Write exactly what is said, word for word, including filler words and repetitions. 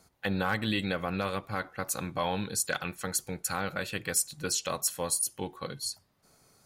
Ein nahegelegener Wandererparkplatz am Baum ist der Anfangspunkt zahlreicher Gäste des Staatsforsts Burgholz.